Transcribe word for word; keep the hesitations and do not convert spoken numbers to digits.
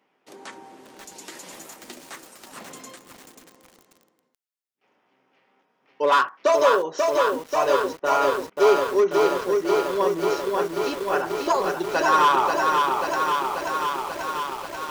Olá, todos, todos, todos, todos, e hoje eu vou fazer um anúncio, um anúncio para todos do canal.